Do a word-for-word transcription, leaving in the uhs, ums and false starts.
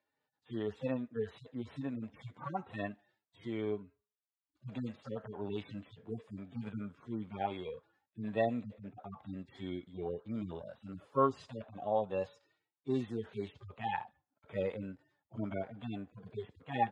So you're sending, you're sending them to content to, again, start a relationship with them, give them free value, and then get them to opt into your email list. And the first step in all of this is your Facebook ad, okay? And going back again to the Facebook ad,